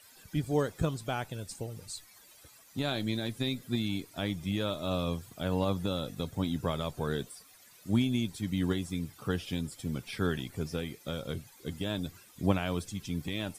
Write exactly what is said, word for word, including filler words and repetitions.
before it comes back in its fullness. Yeah, I mean, I think the idea of, I love the, the point you brought up where it's, we need to be raising Christians to maturity because, I uh, again, when I was teaching dance,